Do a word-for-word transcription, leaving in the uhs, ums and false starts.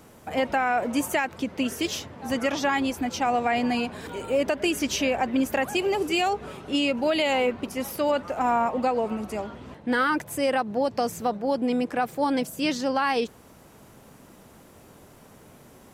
Это десятки тысяч задержаний с начала войны. Это тысячи административных дел и более пятисот а, уголовных дел. На акции работал свободный микрофон, и все желающие